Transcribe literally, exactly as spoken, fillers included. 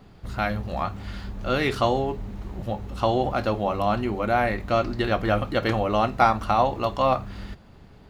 คลายหัวเอ้ยเขาหัวเขาอาจจะหัวร้อนอยู่ก็ได้ก็อย่าอย่าอย่าอย่าไปหัวร้อนตามเขาแล้วก็